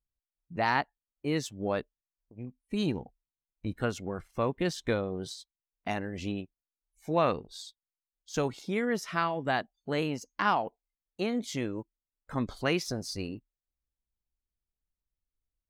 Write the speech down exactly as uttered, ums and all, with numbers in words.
That is what you feel, because where focus goes, energy flows. So here is how that plays out into complacency